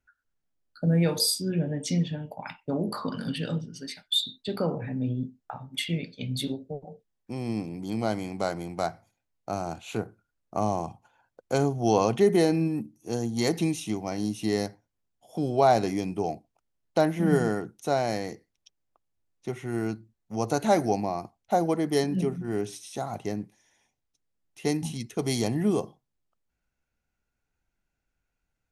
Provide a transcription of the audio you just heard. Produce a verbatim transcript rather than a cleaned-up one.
可能有私人的健身馆，有可能是二十四小时，这个我还没啊、去研究过。嗯，明白明白明白，啊是啊，呃，我这边呃也挺喜欢一些户外的运动，但嗯是在就是我在泰国嘛，泰国这边就嗯，是夏天天哦，气特别炎热，